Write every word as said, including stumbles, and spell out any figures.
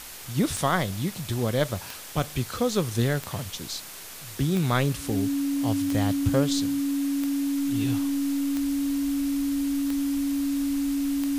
you're fine. You can do whatever. But because of their conscience, be mindful of that person. Yeah.